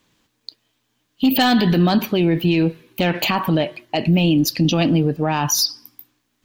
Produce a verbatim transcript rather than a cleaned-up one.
He founded the monthly review "Der Katholik" at Mainz conjointly with Rass.